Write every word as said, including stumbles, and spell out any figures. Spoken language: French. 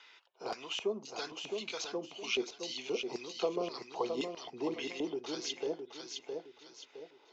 La notion d'identification projective est notamment employée pour démêler le transfert